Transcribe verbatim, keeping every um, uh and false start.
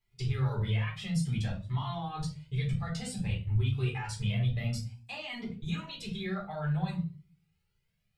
to hear our reactions to each other's monologues, you get to participate in weekly Ask Me Anythings, and you don't need to hear our annoying